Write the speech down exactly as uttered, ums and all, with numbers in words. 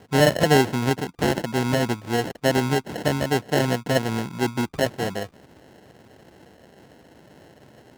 Letters in which it preceded do not exist, but in which some other sign of government would be preferable.